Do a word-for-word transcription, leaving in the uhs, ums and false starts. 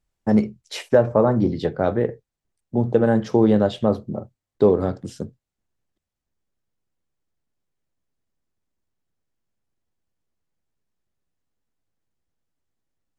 Hani çiftler falan gelecek abi. Muhtemelen çoğu yanaşmaz buna. Doğru, haklısın.